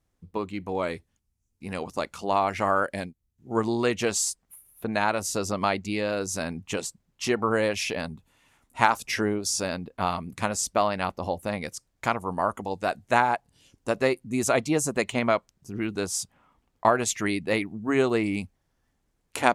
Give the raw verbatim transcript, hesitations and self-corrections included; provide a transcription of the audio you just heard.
Boogie Boy, you know, with like collage art and religious fanaticism ideas and just gibberish and half-truths and um, kind of spelling out the whole thing. It's kind of remarkable that that that they these ideas that they came up through this artistry, they really kept